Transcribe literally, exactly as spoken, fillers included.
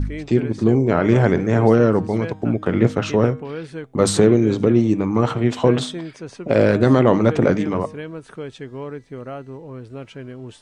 كتير بتلومني عليها لأنها هواية ربما تكون مكلفة شوية، بس هي بالنسبة لي دمها خفيف خالص. آه، جمع العملات القديمة بقى.